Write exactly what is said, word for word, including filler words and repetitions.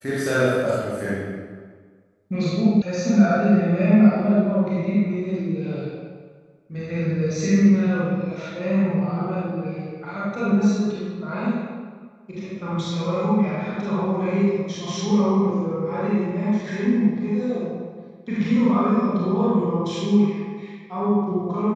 في رسالة في آخر الفيلم. مظبوط، تحس ان عادل امام عمل نوع جديد من ال من السينما والافلام، وعمل حتى الناس اللي بتبقى معاه بتبقى مستواهم، يعني حتى لو هو بعيد او مش مشهور قوي بعادل امام في فيلم وكده، بتجيله معاه الادوار ويبقى مشهور يعني، او بمجرد